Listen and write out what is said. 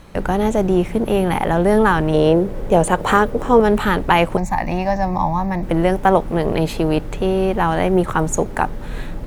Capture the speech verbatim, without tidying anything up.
เดี๋ยวก็น่าจะดีขึ้นเองแหละแล้วเรื่องเหล่านี้เดี๋ยวสักพักพอมันผ่านไปคุณสาลี่ก็จะมองว่ามันเป็นเรื่องตลกหนึ่งในชีวิตที่เราได้มีความสุขกับ